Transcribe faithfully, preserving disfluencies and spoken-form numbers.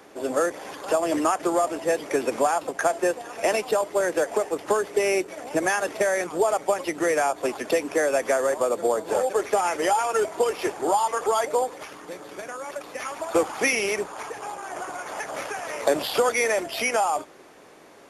And hurt, telling him not to rub his head because the glass will cut this. N H L players are equipped with first aid, humanitarians. What a bunch of great athletes. They're taking care of that guy right by the boards there. Overtime. The Islanders push it. Robert Reichel, the feed, and Sergei Nemchinov